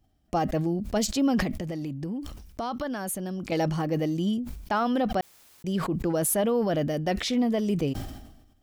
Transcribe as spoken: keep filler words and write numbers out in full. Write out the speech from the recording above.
ಜಲಪಾತವು ಪಶ್ಚಿಮ ಘಟ್ಟದಲ್ಲಿದ್ದು, ಪಾಪನಾಸಂನ ಕೆಳಭಾಗದಲ್ಲಿ ತಾಮ್ರಪರ್ಣಿ ನದಿ ಹುಟ್ಟುವ ಸರೋವರದ ದಕ್ಷಿಣದಲ್ಲಿದೆ.